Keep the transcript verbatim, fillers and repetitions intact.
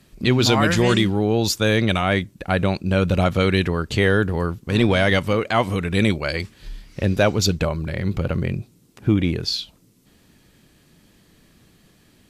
It was Marvin? a majority rules thing, and I, I don't know that I voted or cared. Or anyway, I got vote outvoted anyway. And that was a dumb name, but I mean, Hootie is...